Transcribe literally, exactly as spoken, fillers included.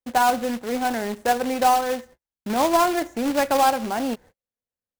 thousand three hundred seventy dollars no longer seems like a lot of money.